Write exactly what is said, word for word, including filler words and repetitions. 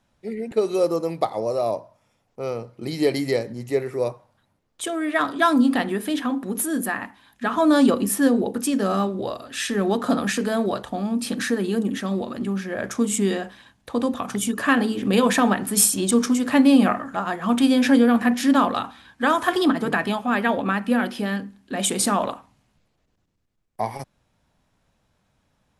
时时刻刻都能把握到。嗯，理解理解，你接着说。就是让让你感觉非常不自在。然后呢，有一次我不记得我是我可能是跟我同寝室的一个女生，我们就是出去偷偷跑出去看了一没有上晚自习就出去看电影儿了，然后这件事儿就让她知道了，然后她立马就打电话让我妈第二天来学校了。啊，